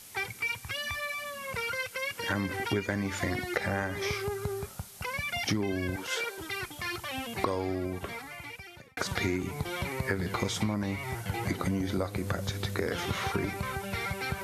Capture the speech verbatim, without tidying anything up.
And with anything, cash, jewels, gold, X P, if it costs money, you can use Lucky Patcher to get it for free.